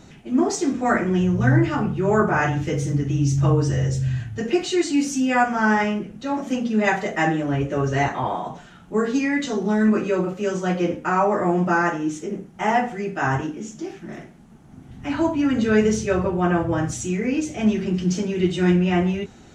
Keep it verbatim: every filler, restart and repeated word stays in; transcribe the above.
And most importantly, learn how your body fits into these poses. The pictures you see online, don't think you have to emulate those at all. We're here to learn what yoga feels like in our own bodies, and every body is different. I hope you enjoy this Yoga one oh one series, and you can continue to join me on YouTube.